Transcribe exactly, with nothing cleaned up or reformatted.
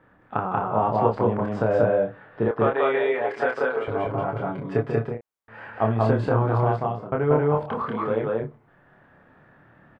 a László po něm chce ty doklady, nechce, protože má pořádný city. A oni se se ho dohodli a v tu chvíli